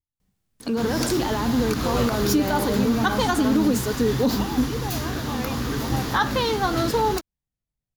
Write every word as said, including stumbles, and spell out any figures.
جربتي الالعاب زي الطاوله 실가서 카페 가서 이러고 있어 들고. 카페에서는 소음